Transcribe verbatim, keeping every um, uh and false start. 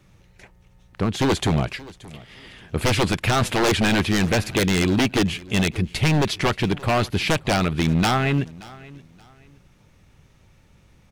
Don't sue us too much. Officials at Constellation Energy are investigating a leakage in a containment structure that caused the shutdown of the nine